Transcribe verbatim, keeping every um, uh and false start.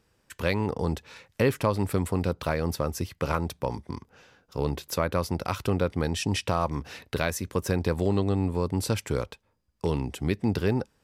Spreng- und elftausendfünfhundertdreiundzwanzig Brandbomben. Rund zweitausendachthundert Menschen starben, dreißig Prozent der Wohnungen wurden zerstört. Und mittendrin